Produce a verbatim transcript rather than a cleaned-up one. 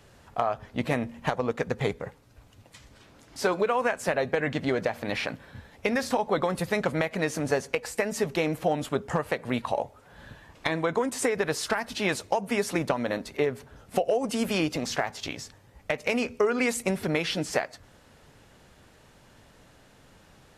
uh, you can have a look at the paper. So with all that said, I'd better give you a definition. In this talk, we're going to think of mechanisms as extensive game forms with perfect recall. And we're going to say that a strategy is obviously dominant if, for all deviating strategies, at any earliest information set,